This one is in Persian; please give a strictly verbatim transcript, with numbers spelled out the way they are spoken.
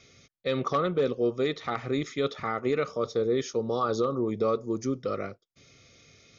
امکان بالقوه تحریف یا تغییر خاطره شما از آن رویداد وجود دارد.